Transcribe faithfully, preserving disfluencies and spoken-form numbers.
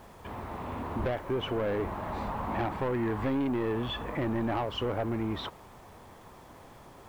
back this way, how far your vein is, and then also how many